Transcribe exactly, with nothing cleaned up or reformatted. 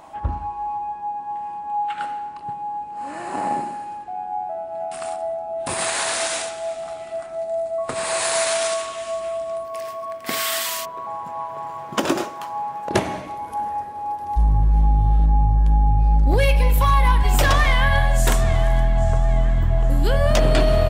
We can find our desires. Ooh.